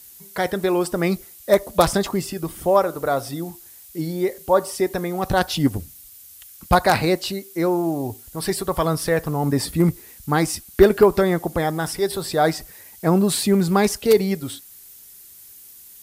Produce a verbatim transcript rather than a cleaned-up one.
Caetano Veloso também é bastante conhecido fora do Brasil e pode ser também um atrativo. Pacarrete, eu não sei se eu estou falando certo o nome desse filme, mas pelo que eu tenho acompanhado nas redes sociais, é um dos filmes mais queridos